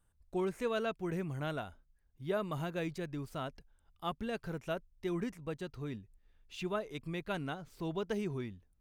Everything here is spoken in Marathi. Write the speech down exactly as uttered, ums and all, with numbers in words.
कोळसेवाला पुढे म्हणाला, या महागाईच्या दिवसांत आपल्या खर्चात तेवढीच बचत होईल, शिवाय एकमेकांना सोबतही होईल.